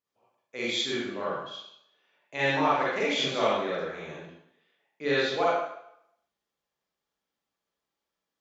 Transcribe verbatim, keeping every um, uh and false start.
a student learns. And modifications, on the other hand, is what